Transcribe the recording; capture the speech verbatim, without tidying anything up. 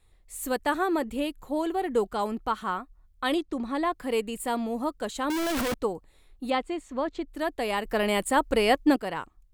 स्वतःमध्ये खोलवर डोकावून पहा आणि तुम्हाला खरेदीचा मोह कशामुळे होतो याचे स्वचित्र तयार करण्याचा प्रयत्न करा.